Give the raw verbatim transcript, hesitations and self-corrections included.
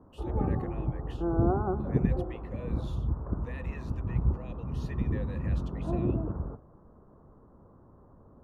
about economics, and that's because that is the big problem sitting there that has to be solved.